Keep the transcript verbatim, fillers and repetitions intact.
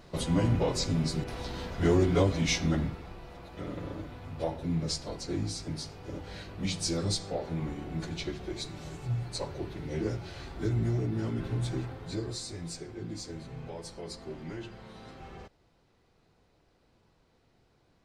Ասում էին բացի ինձ մի օր լավ հիշում եմ բակում նստած էի, սենց միշտ ձեռս պահում էի, ինքը չէր տեսնում ծակոտիները, դեր մի օր մի ամիտ ոնց էր ձեռս սենց էր, էլի սենց բացված կողմեր